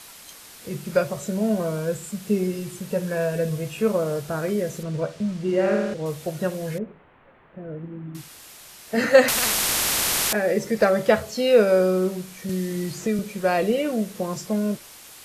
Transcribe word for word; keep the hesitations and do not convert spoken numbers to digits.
Et puis bah forcément, euh, si t'es, si t'aimes la, la nourriture, euh, Paris, c'est l'endroit idéal pour, pour bien manger. Euh... euh, est-ce que t'as un quartier euh, où tu sais où tu vas aller, ou pour l'instant